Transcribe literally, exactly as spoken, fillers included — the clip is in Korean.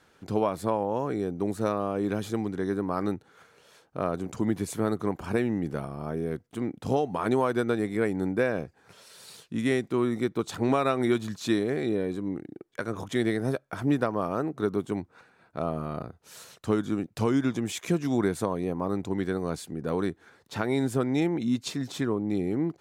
더워서 예, 농사일 하시는 분들에게 좀 많은 아, 좀 도움이 됐으면 하는 그런 바람입니다. 예, 좀 더 많이 와야 된다는 얘기가 있는데 이게 또 이게 또 장마랑 이어질지 예, 좀 약간 걱정이 되긴 하, 합니다만 그래도 좀 아, 더위 좀 더위를 좀 식혀주고 그래서 예, 많은 도움이 되는 것 같습니다. 우리 장인선님, 이칠칠오님,